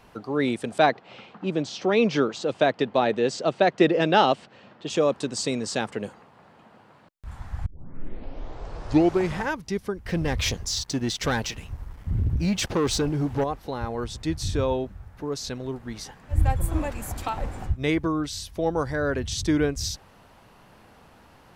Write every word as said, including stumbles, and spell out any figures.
grief. In fact, even strangers affected by this, affected enough to show up to the scene this afternoon. Well, they have different connections to this tragedy. Each person who brought flowers did so for a similar reason. That's somebody's child. Neighbors, former Heritage students,